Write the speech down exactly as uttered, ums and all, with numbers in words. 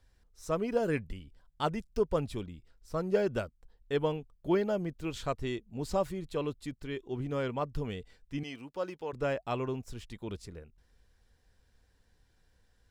সামিরা রেড্ডি, আদিত্য পাঞ্চোলি, সঞ্জয় দত্ত এবং কোয়েনা মিত্রের সাথে মুসাফির চলচ্চিত্রে অভিনয়ের মাধ্যমে তিনি রূপালী পর্দায় আলোড়ন সৃষ্টি করেছিলেন।